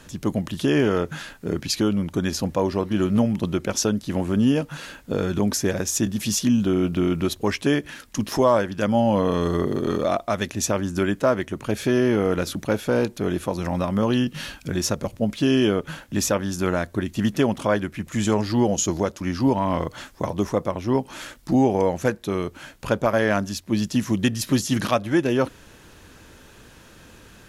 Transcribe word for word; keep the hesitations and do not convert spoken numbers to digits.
un petit peu compliqué, euh, euh, puisque nous ne connaissons pas aujourd'hui le nombre de personnes qui vont venir. Euh, donc c'est assez difficile de, de, de se projeter. Toutefois, évidemment, euh, avec les services de l'État, avec le préfet, euh, la sous-préfète, les forces de gendarmerie, les sapeurs-pompiers, euh, les services de la collectivité, on travaille depuis plusieurs jours, on se voit tous les jours, hein, voire deux fois par jour, pour euh, en fait euh, préparer un dispositif ou des dispositifs gradués d'ailleurs.